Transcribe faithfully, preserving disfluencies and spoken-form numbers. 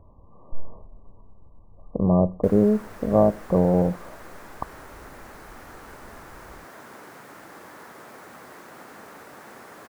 Смотреть сватов.